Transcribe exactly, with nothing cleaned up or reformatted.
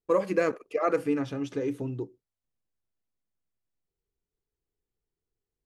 فروحتي دهب كنت قاعده فين عشان مش لاقي فندق؟